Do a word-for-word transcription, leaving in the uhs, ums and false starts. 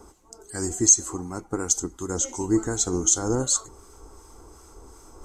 Edifici format per estructures cúbiques adossades.